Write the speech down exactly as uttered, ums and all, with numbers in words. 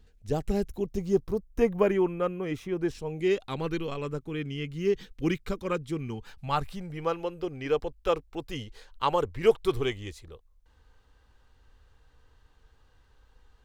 যাতায়াত করতে গিয়ে প্রত্যেকবারই অন্যান্য এশীয়দের সঙ্গে আমাদেরও আলাদা করে নিয়ে গিয়ে পরীক্ষা করার জন্য মার্কিন বিমানবন্দর নিরাপত্তার প্রতি আমার বিরক্ত ধরে গিয়েছিল।